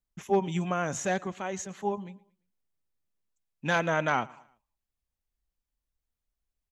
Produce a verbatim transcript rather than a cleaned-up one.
for me? You mind sacrificing for me? Nah, nah, nah.